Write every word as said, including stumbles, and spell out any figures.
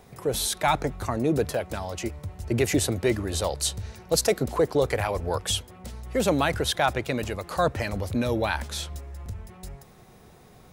Microscopic carnauba technology that gives you some big results. Let's take a quick look at how it works. Here's a microscopic image of a car panel with no wax.